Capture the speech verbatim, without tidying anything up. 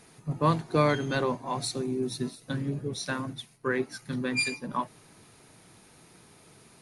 Avant-garde metal also uses unusual sounds, breaks conventions and often.